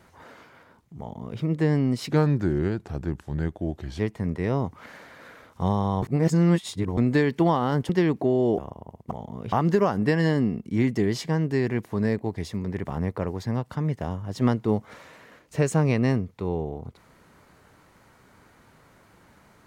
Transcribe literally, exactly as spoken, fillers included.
뭐 힘든 시간들 다들 보내고 계실 텐데요. 어, 분들 또한 힘들고 어, 뭐 마음대로 안 되는 일들, 시간들을 보내고 계신 분들이 많을 거라고 생각합니다. 하지만 또 세상에는 또